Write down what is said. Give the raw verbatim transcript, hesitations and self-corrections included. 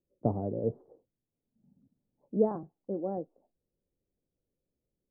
the hardest. Yeah, it was.